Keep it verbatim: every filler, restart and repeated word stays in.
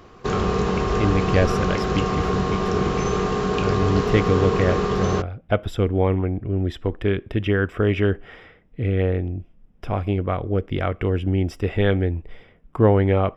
in the guests that I speak to from week to week. Uh, when you take a look at uh, episode one, when, when we spoke to, to Jared Frazier and talking about what the outdoors means to him and growing up